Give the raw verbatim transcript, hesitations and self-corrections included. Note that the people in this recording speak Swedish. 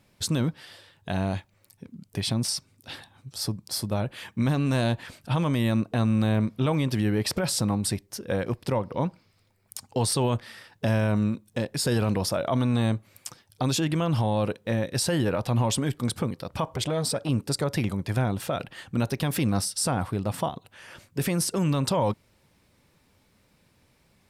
just nu. Eh, det känns så, sådär. Men eh, han var med i en, en eh, lång intervju i Expressen om sitt eh, uppdrag då. Och så eh, säger han då så här, ja men eh, Anders Ygeman har, eh, säger att han har som utgångspunkt att papperslösa inte ska ha tillgång till välfärd, men att det kan finnas särskilda fall. Det finns undantag